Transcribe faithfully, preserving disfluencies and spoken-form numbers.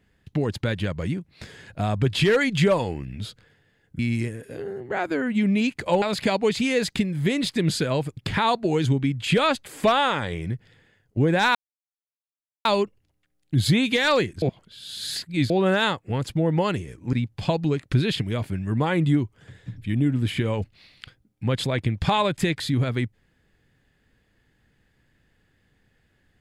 Sports bad job by you. Uh, but Jerry Jones, the uh, rather unique Dallas Cowboys, he has convinced himself Cowboys will be just fine without Zeke Elliott. Oh, he's holding out, wants more money at the public position. We often remind you, if you're new to the show, much like in politics, you have a